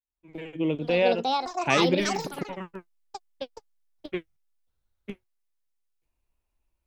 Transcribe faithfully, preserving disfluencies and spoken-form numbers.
मेरे को लगता है मेरे को यार लगता है यार हाइब्रिड हाइब्रिड